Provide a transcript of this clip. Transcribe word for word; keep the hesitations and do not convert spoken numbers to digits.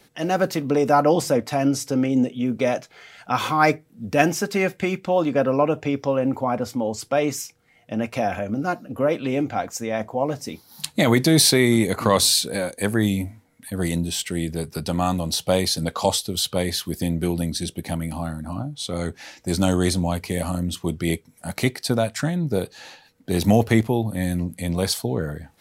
Inevitably, that also tends to mean that you get a high density of people. You get a lot of people in quite a small space in a care home, and that greatly impacts the air quality. Yeah, we do see across uh, every every industry that the demand on space and the cost of space within buildings is becoming higher and higher. So there's no reason why care homes would be a, a kick to that trend, that there's more people in, in less floor area.